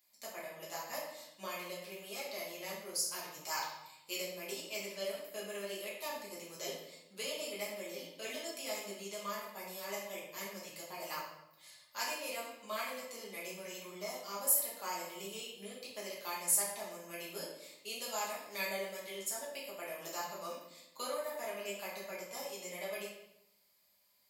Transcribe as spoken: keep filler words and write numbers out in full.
உள்ளதாக மாநில premier Daniel Andrews அறிவித்தார். இதன்படி எதிர்வரும் பிப்ரவரி எட்டாம் தேதி முதல் வேலை இடங்களில் எழுபத்தி ஐந்து வீதமான பணியாளர்கள் அனுமதிக்கப்படலாம். அதே நேரம் மாநிலத்தில் நடைமுறையில் உள்ள அவசர கால நிலையை நீட்டிப்பதற்கான சட்ட முன்வடிவு இந்த வாரம் நாடாளுமன்றில் சமர்ப்பிக்கப்பட உள்ளதாகவும் கொரோனா பரவலை கட்டுப்படுத்த இந்த நடவடிக்கை